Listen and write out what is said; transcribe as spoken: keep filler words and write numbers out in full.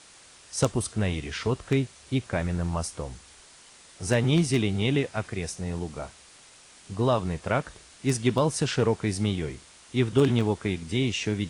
с опускной решеткой и каменным мостом. За ней зеленели окрестные луга. Главный тракт изгибался широкой змеей, и вдоль него кое-где еще виднелись